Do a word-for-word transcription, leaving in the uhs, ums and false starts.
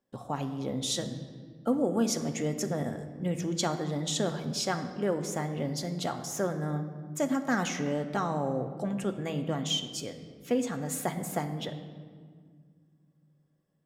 怀疑人生。而我为什么觉得这个女主角的人设很像六三人生角色呢？在她大学到工作的那一段时间，非常的三三人。